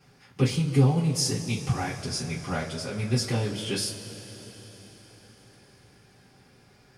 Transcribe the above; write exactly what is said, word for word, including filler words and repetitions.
But he'd go and he'd sit and he'd practice and he'd practice. I mean, this guy was just